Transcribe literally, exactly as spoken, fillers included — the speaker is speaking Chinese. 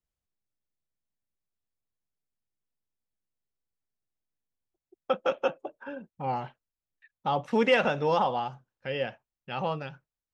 啊，啊，铺垫很多，好吧，可以。然后呢？